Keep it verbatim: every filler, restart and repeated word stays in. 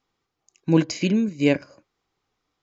мультфильм вверх